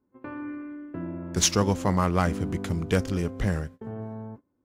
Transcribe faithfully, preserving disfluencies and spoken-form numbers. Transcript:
The struggle for my life had become deathly apparent